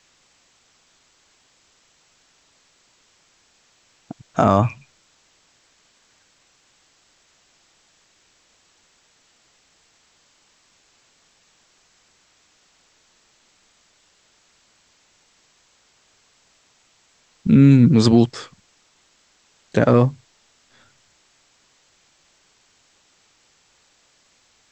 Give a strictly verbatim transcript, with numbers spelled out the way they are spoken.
اه. امم مظبوط. اه.